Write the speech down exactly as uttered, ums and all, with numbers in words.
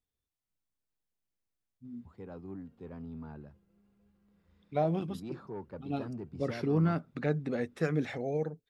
mujer adúltera ni mala. لا بص El بص viejo capitán de برشلونة Pizarro بجد بقت تعمل حوار